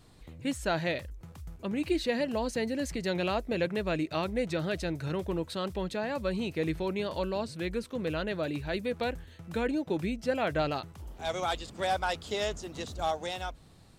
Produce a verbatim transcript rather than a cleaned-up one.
हिस्सा है। अमेरिकी शहर लॉस एंजलिस के जंगलात में लगने वाली आग ने जहां चंद घरों को नुकसान पहुंचाया, वहीं कैलिफोर्निया और लॉस वेगस को मिलाने वाली हाईवे पर गाड़ियों को भी जला डाला।